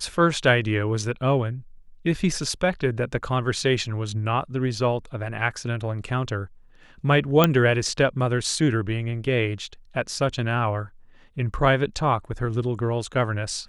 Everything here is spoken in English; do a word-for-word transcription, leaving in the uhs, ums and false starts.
His first idea was that Owen, if he suspected that the conversation was not the result of an accidental encounter, might wonder at his stepmother's suitor being engaged, at such an hour, in private talk with her little girl's governess.